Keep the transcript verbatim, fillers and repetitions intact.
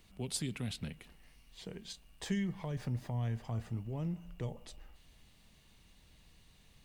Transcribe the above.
What's the address, Nick? So it's two hyphen five hyphen one dot